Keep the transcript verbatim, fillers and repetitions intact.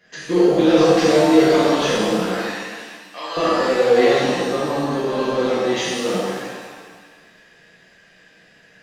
Yo, o biraz da trendi yakalama çabaları. Ama e, yani zamanla o olaylar değişmez abi.